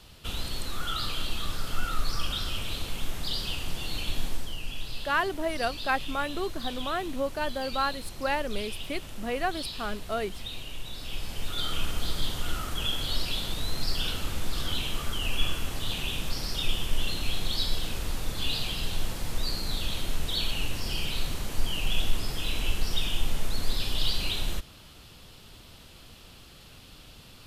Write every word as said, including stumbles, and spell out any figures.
काल भैरव काठमाण्डूक हनुमान ढोका दरबार स्क्वायरमे स्थित भैरव स्थान अछि।